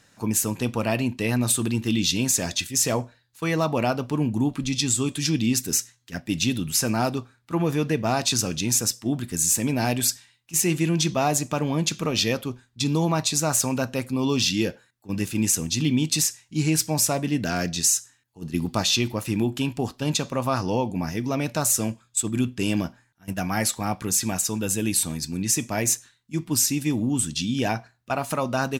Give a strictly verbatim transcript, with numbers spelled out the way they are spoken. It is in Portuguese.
A Comissão Temporária Interna sobre Inteligência Artificial foi elaborada por um grupo de dezoito juristas que, a pedido do Senado, promoveu debates, audiências públicas e seminários que serviram de base para um anteprojeto de normatização da tecnologia, com definição de limites e responsabilidades. Rodrigo Pacheco afirmou que é importante aprovar logo uma regulamentação sobre o tema, ainda mais com a aproximação das eleições municipais e o possível uso de I A para fraudar